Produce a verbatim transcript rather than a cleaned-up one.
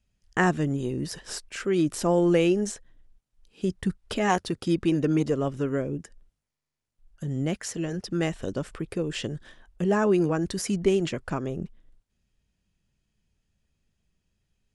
Avenues, streets, all lanes. He took care to keep in the middle of the road. An excellent method of precaution, allowing one to see danger coming.